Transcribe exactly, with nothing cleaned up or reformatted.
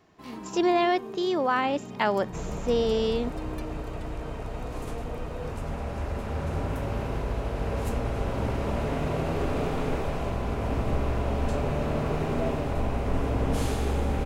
Similarity wise, I would say